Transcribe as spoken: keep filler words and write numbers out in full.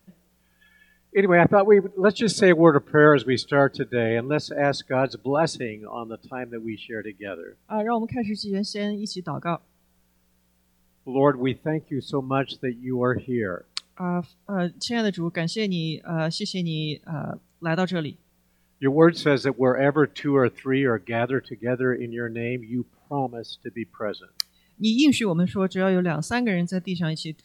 Anyway, I thought we would, let's just say a word of prayer as we start today, and let's ask God's blessing on the time that we share together. 啊，让我们开始之前先一起祷告。Lord, we thank you so much that you are here. 啊，呃，亲爱的主，感谢你，呃，谢谢你，呃，来到这里。Your word says that wherever two or three are gathered together in your name, you promise to be present. 你应许我们说，只要有两三个人在地上一起